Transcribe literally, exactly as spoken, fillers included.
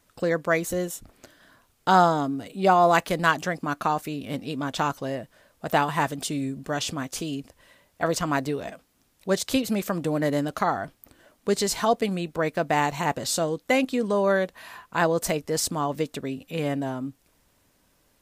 clear braces. Um, y'all, I cannot drink my coffee and eat my chocolate without having to brush my teeth every time I do it, which keeps me from doing it in the car, which is helping me break a bad habit. So thank you, Lord. I will take this small victory and um,